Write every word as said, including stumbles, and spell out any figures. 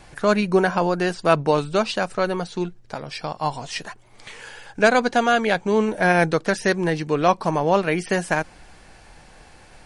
تکراری گونه حوادث و بازداشت افراد مسئول تلاش‌ها آغاز شده. در رابطه هم اکنون دکتر صاحب نجیب الله کاموال رئیس